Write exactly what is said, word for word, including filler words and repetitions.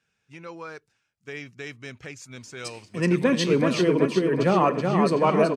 You know what? They've they've been pacing themselves. And then eventually, once you're able to quit your job, you use a lot of that